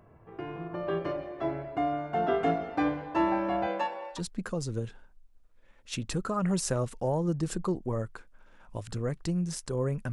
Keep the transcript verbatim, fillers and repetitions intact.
Just because of it, she took on herself all the difficult work of directing the storing and